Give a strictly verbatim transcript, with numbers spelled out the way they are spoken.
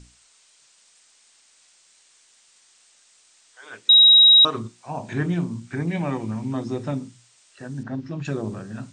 Evet. Ama premium premium arabalar. Onlar zaten kendini kanıtlamış arabalar ya.